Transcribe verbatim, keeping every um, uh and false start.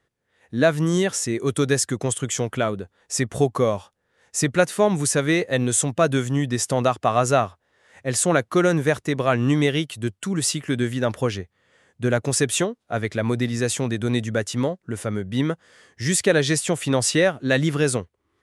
L'avenir, c'est Autodesk Construction Cloud, c'est Procore. Ces plateformes, vous savez, elles ne sont pas devenues des standards par hasard. Elles sont la colonne vertébrale numérique de tout le cycle de vie d'un projet. De la conception, avec la modélisation des données du bâtiment, le fameux B I M, jusqu'à la gestion financière, la livraison.